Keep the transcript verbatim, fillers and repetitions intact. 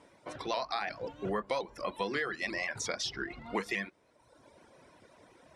Claw Isle were both of Valyrian ancestry. Within